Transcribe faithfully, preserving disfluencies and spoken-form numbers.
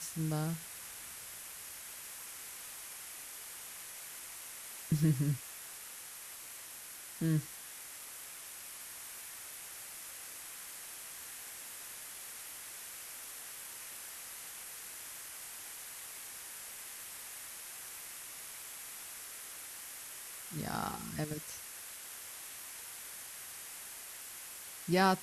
aslında. Hı. Ya evet. Ya